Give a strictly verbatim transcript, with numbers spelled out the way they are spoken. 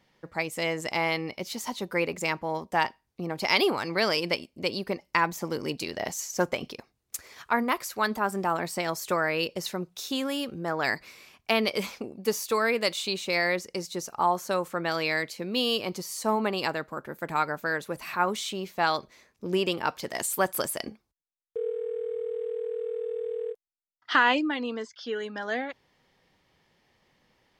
prices. And it's just such a great example that, you know, to anyone really, that, that you can absolutely do this. So thank you. Our next one thousand dollars sales story is from Keely Miller. And the story that she shares is just also familiar to me and to so many other portrait photographers with how she felt leading up to this. Let's listen. Hi, my name is Keely Miller.